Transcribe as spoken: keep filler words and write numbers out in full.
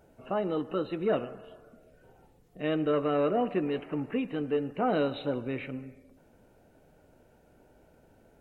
final perseverance and of our ultimate, complete and entire salvation